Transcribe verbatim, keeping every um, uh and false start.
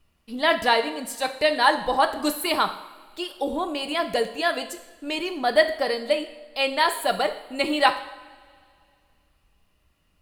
ਪਹਿਲਾਂ driving instructor ਨਾਲ ਬਹੁਤ ਗੁੱਸੇ ਹਾਂ ਕੀ ਉਹ ਮੇਰੀਆਂ ਗ਼ਲਤੀਆਂ ਵਿੱਚ ਮੇਰੀ ਮਦਦ ਕਰਨ ਲਈ ਇੰਨਾ ਸਬਰ ਨਹੀਂ ਰੱਖ